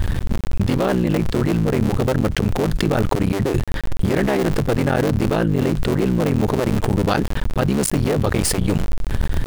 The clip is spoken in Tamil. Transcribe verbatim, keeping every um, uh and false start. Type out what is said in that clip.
திவால் நிலை தொழில்முறை முகவர் மற்றும் கோட்திவால் குறியீடு இரண்டாயிரத்து பதினாறு திவால் நிலை தொழில்முறை முகவரின் குழுவால் பதிவு செய்ய வகை செய்யும்.